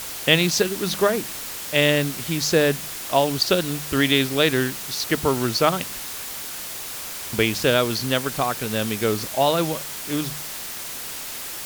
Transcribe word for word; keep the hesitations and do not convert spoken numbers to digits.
And he said it was great. And he said all of a sudden, three days later, Skipper resigned. But he said, I was never talking to them. He goes, all I want, it was